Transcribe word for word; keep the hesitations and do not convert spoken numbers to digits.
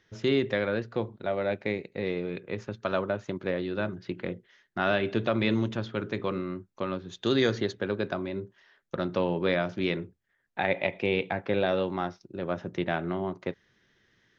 Sí, te agradezco. La verdad que eh, esas palabras siempre ayudan. Así que nada, y tú también mucha suerte con, con los estudios y espero que también pronto veas bien a, a qué, a qué lado más le vas a tirar, ¿no? Que